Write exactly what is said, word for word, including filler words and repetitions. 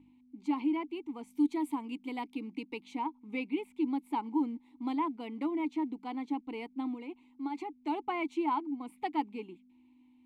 जाहिरातीत वस्तूच्या सांगितलेल्या किमतीपेक्षा वेगळीच किंमत सांगून मला गंडवण्याच्या दुकानाच्या प्रयत्नामुळे माझ्या तळपायाची आग मस्तकात गेली.